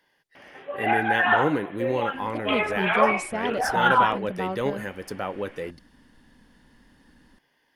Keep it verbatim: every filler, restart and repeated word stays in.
And in that moment, we wanna That honor makes me that, very right? sad at It's not times to about think what they about don't this. have, it's about what they